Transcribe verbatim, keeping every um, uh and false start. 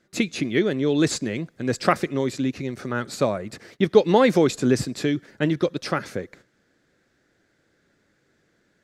teaching you and you're listening and there's traffic noise leaking in from outside, you've got my voice to listen to and you've got the traffic.